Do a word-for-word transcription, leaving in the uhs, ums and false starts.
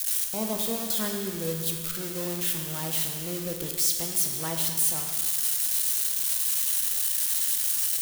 All the whole time you lived, you grew knowing from life and live at the expense of life itself.